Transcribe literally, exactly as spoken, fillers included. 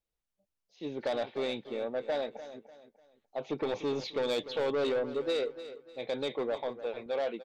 静かな雰囲気の中、なんか暑くも涼しくもないちょうどいい温度で、なんか猫が本当にのらり